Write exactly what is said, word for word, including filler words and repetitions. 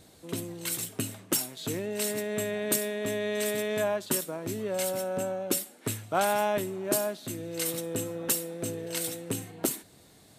Ashe, Ashe Bahia, Bahia Ashe.